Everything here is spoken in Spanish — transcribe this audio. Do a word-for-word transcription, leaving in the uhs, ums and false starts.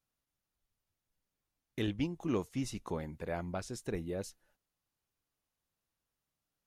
El vínculo físico entre ambas estrellas